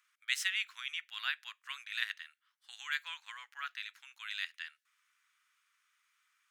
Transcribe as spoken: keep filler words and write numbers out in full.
বেচেৰি ঘৈণী পলাই পত্ৰং দিলেহেঁতেন, শহুৰেকৰ ঘৰৰ পৰা টেলিফোন কৰিলেহেঁতেন।